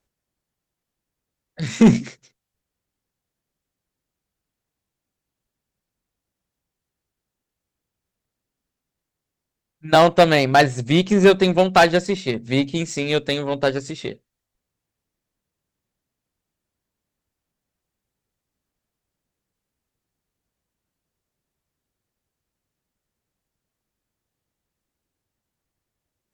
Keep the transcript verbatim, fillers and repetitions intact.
Não também, mas Vikings eu tenho vontade de assistir. Vikings sim, eu tenho vontade de assistir.